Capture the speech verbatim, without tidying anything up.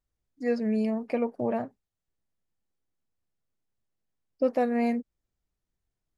Dios mío, qué locura. Totalmente.